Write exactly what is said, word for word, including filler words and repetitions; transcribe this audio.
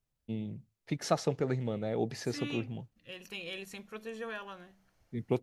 fixação pela irmã, né? Obsessão pela Sim, irmã. ele tem, ele sempre protegeu ela, né?